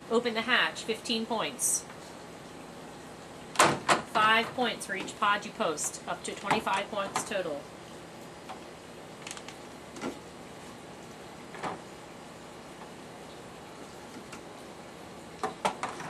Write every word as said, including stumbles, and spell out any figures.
Open the hatch, fifteen points. Five points for each pod you post, up to twenty-five points total.